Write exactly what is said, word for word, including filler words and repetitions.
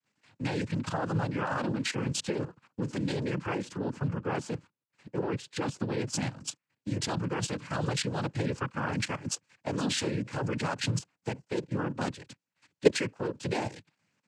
Nathan called him on your auto insurance too, with the Union price tool from Progressive. It works just the way it sounds. You tell Progressive how much you want to pay for car insurance, and they'll show you coverage options that fit your budget. Get your quote today